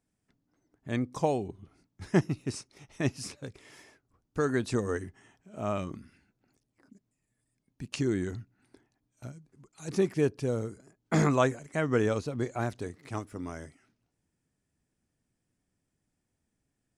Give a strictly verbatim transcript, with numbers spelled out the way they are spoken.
and cold. it's, it's like purgatory, um, peculiar. Uh, I think that, uh, like everybody else, I mean, I have to account for my